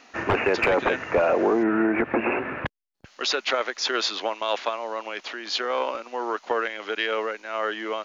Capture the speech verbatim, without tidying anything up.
Merced traffic, uh, where's your position? Merced traffic, Cirrus is one mile final, runway three zero, and we're recording a video right now. Are you on?